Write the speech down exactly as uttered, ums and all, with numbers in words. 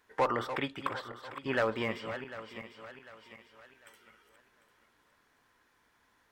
por los críticos y la audiencia.